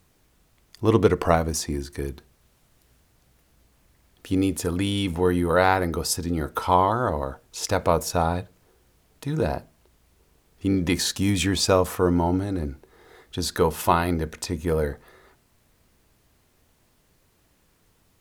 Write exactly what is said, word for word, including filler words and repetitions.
A little bit of privacy is good. If you need to leave where you are at and go sit in your car or step outside, do that. If you need to excuse yourself for a moment and just go find a particular